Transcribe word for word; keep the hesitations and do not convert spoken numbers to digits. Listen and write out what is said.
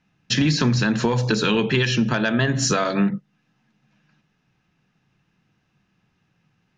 Entschließungsentwurf des Europäischen Parlaments sagen.